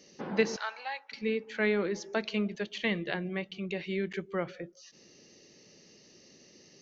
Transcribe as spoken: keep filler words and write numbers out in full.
This unlikely trio is bucking the trend and making a huge profit.